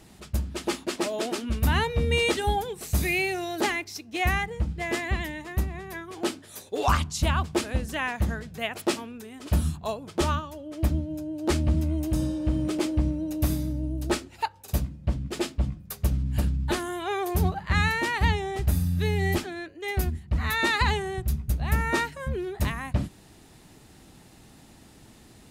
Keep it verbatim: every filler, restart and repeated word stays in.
Oh, mommy don't feel like she got it down. Watch out, cause I heard that's coming around. Oh, I've been, I, I, I